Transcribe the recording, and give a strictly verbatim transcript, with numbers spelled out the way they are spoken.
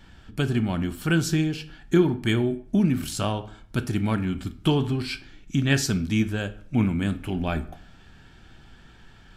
Património francês, europeu, universal, património de todos e, nessa medida, monumento laico.